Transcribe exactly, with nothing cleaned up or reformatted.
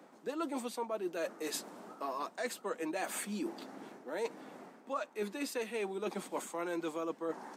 They're looking for somebody that is uh, expert in that field, right? But if they say, hey, we're looking for a front-end developer,